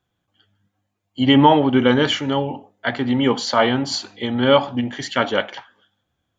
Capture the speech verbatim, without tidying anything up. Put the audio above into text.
Il est membre de la National Academy of Sciences et meurt d'une crise cardiaque.